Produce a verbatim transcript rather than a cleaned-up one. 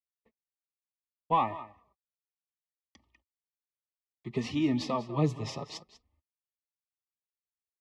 Why? Because he himself was the substance.